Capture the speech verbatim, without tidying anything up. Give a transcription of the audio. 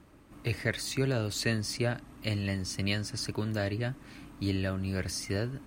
Ejerció la docencia en la enseñanza secundaria y en la Universidad